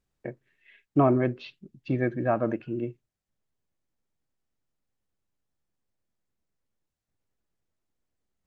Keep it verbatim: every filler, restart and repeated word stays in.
Non veg चीजें ज्यादा दिखेंगी।